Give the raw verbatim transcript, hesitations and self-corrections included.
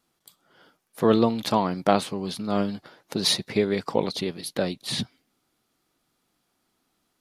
For a long time, Basra was known for the superior quality of its dates.